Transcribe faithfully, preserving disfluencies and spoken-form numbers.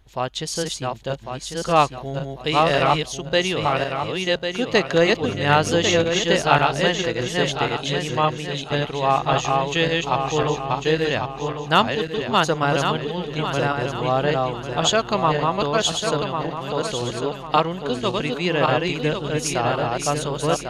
face să simtă că acum îi era superior. Câte căi urmează și câte aramente găsește inima minții pentru a ajunge acolo unde vrea. N-am putut să mai rămân mult timp la războare, așa că m-am întors să mă fotoliu, aruncând o privire rapidă în țară ca să o văd